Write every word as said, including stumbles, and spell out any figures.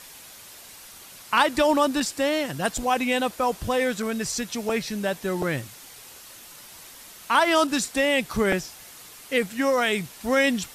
I don't understand. That's why the N F L players are in the situation that they're in. I understand, Chris, if you're a fringe